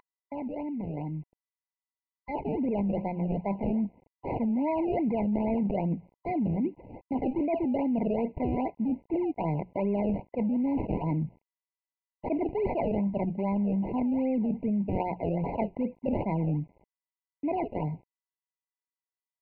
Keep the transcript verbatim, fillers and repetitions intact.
ada amalan. Apa bila mereka mengatakan semuanya damai dan aman, maka tiba-tiba mereka ditimpa oleh kebinasaan. Seperti seorang perempuan yang hamil ditimpa oleh sakit bersalin. Mereka